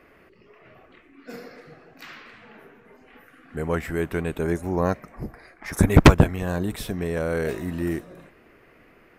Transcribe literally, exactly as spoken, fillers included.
Mais moi je vais être honnête avec vous, hein. Je connais pas Damien Alix, mais euh, il est